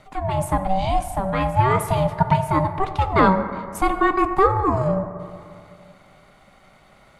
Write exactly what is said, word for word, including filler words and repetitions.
Também sobre isso, mas eu assim, eu fico pensando, por que não? O ser humano é tão